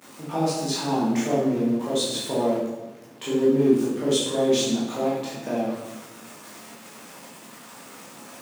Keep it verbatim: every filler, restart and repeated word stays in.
He passed his hand trembling across his forehead to remove the perspiration that collected there.